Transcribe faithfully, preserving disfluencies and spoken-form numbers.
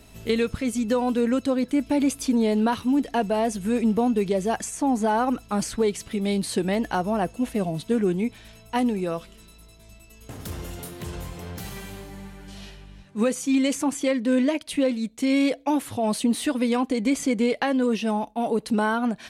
Et le président de l'autorité palestinienne, Mahmoud Abbas, veut une bande de Gaza sans armes, un souhait exprimé une semaine avant la conférence de l'ONU à New York. Voici l'essentiel de l'actualité. En France, une surveillante est décédée à Nogent, en Haute-Marne.